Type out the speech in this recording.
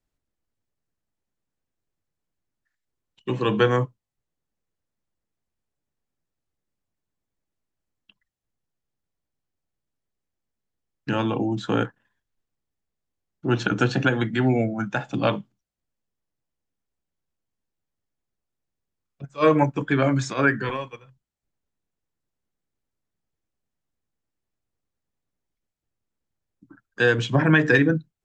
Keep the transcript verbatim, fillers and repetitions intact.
شوف ربنا. يلا قول سؤال. قول ش- انت شكلك بتجيبه من تحت الارض. سؤال منطقي بقى، مش سؤال الجرادة ده. آه، مش بحر ميت تقريبا.